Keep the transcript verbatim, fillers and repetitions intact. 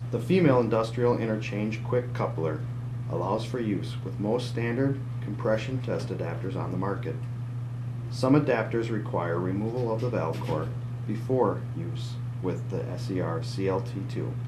The female industrial interchange quick coupler allows for use with most standard compression test adapters on the market. Some adapters require removal of the valve core before use with the S E R C L T two.